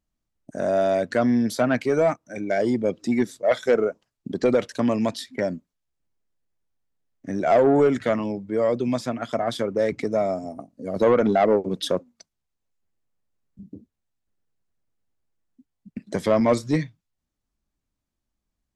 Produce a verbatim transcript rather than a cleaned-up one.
آه كام سنة كده اللعيبة بتيجي في آخر، بتقدر تكمل ماتش كام. الأول كانوا بيقعدوا مثلا آخر عشر دقايق كده، يعتبر اللعبة بتشط. أنت فاهم قصدي؟